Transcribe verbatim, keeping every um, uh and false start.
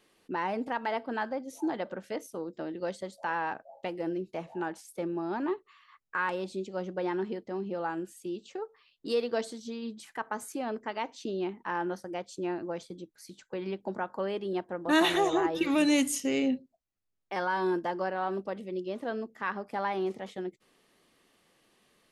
Mas ele não trabalha com nada disso, não. Ele é professor, então ele gosta de estar pegando inter final de semana. Aí a gente gosta de banhar no rio, tem um rio lá no sítio. E ele gosta de, de ficar passeando com a gatinha. A nossa gatinha gosta de ir pro sítio com ele, ele comprou uma coleirinha pra botar nela. Que Aí bonitinho. ela anda. Agora ela não pode ver ninguém entrando no carro, que ela entra achando que